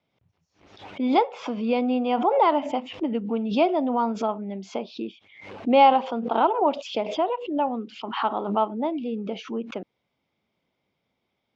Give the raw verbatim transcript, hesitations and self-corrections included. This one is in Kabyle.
Llant tedyanin-iḍen ara tafem deg ungal n wanẓaden n Msakit, mi ara tent-teɣrem ur ttkales ara fell-awen-d feḍḥeɣ lbaḍna n Linda Cwiṭem.